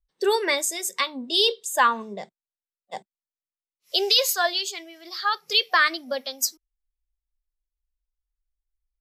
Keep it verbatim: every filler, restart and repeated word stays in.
through meshes and deep sound. In this solution, we will have three panic buttons.